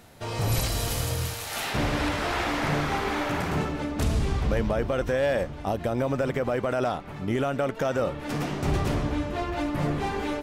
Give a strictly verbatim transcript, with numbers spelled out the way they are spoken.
మేము భయపడితే ఆ గంగమ్మ తల్లికే భయపడాలా, నీలాంటి వాళ్ళకి కాదు.